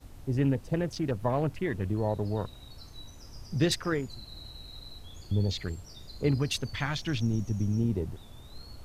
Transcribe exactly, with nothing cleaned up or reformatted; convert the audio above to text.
is in the tendency to volunteer to do all the work. This creates ministry in which the pastors need to be needed